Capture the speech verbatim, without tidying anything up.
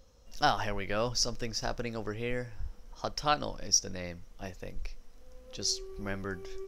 Ah, here we go. Something's happening over here. Hatano is the name, I think. Just remembered